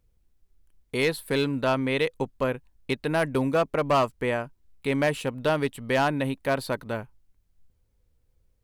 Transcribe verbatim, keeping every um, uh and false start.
ਏਸ ਫਿਲਮ ਦਾ ਮੇਰੇ ਉਪਰ ਇਤਨਾ ਡੂੰਘਾ ਪ੍ਰਭਾਵ ਪਿਆ ਕਿ ਮੈਂ ਸ਼ਬਦਾਂ ਵਿਚ ਬਿਆਨ ਨਹੀਂ ਕਰ ਸਕਦਾ.